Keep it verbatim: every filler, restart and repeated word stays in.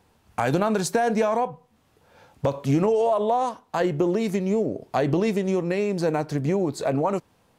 I don't understand, Ya Rab. But you know, oh Allah, I believe in you. I believe in your names and attributes. And one of